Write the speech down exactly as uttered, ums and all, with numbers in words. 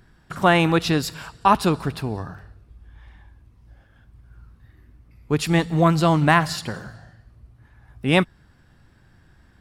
claim, which is autokrator, which meant one's own master. The emperor